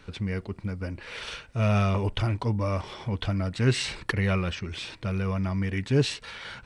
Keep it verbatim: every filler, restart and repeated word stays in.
მიაკუთვნებენ ოთანკობა ოთანაძეს, კრიალაშვილს და ლევან ამირიძეს.